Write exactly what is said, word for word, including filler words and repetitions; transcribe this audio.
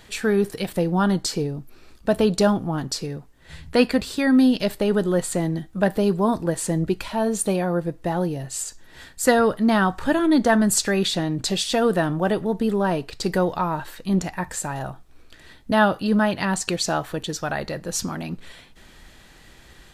truth if they wanted to, but they don't want to. They could hear me if they would listen, but they won't listen because they are rebellious. So now put on a demonstration to show them what it will be like to go off into exile. Now, you might ask yourself, which is what I did this morning,